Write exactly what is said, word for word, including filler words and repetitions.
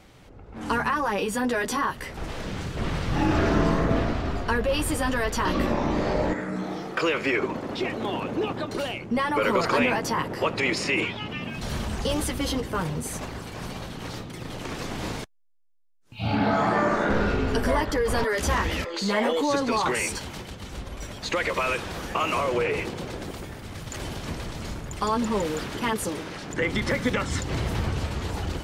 Our ally is under attack. Our base is under attack. Clear view. Jetmon, no complaint. Nanocore under attack. What do you see? Insufficient funds. A collector is under attack. Nanocore lost. Green. Striker pilot, on our way. On hold. Cancel. They've detected us.